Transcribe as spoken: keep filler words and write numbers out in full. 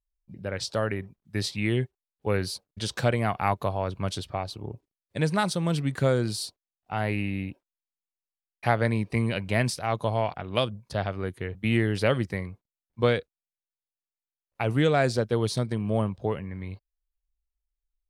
that I started this year was just cutting out alcohol as much as possible. And it's not so much because I have anything against alcohol. I love to have liquor, beers, everything. But I realized that there was something more important to me.